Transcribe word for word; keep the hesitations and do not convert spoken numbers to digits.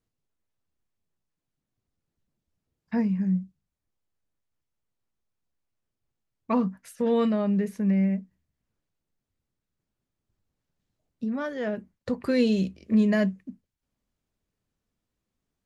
はいはい。あ、そうなんですね。今じゃ得意になっ